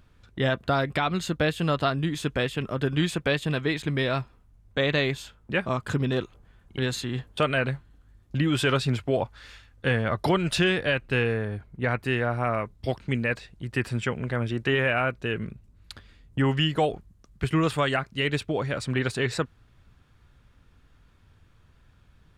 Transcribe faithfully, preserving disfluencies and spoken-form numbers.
Ja, der er en gammel Sebastian, og der er en ny Sebastian, og den nye Sebastian er væsentligt mere badass ja. og kriminel, vil jeg sige. Sådan er det. Livet sætter sine spor. Øh, og grunden til, at øh, jeg, det, jeg har brugt min nat i detentionen, kan man sige, det er, at øh, jo vi i går besluttede os for at jage det spor her, som leder os til ekstra